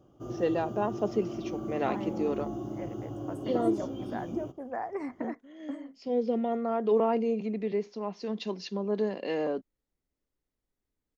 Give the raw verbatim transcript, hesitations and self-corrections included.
Mesela ben fasulyesi çok merak Ay, ediyorum. evet, fasulyesi Biraz çok güzel, çok güzel. son zamanlarda orayla ilgili bir restorasyon çalışmaları, eee